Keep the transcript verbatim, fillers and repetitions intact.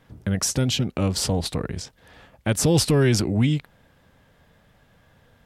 an extension of Soul Stories. At Soul Stories, we